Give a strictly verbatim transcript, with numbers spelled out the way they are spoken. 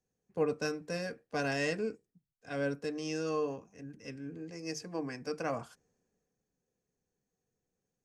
Importante para él haber tenido él él en ese momento trabaja